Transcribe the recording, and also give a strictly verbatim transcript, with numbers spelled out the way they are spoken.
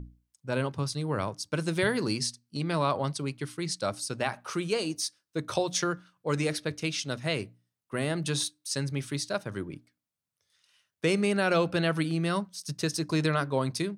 that I don't post anywhere else. But at the very least, email out once a week your free stuff. So that creates the culture or the expectation of, hey, Graham just sends me free stuff every week. They may not open every email. Statistically, they're not going to.